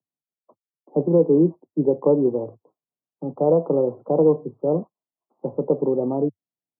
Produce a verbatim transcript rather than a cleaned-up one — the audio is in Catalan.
És gratuït i de codi obert, encara que la descàrrega oficial està sota programari.